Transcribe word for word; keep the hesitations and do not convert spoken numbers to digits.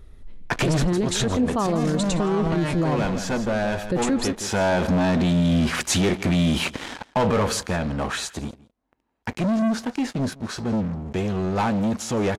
Kolem sebe, v politice, v médiích, v církvích, obrovské množství. A kynismus taky svým způsobem byla něco jako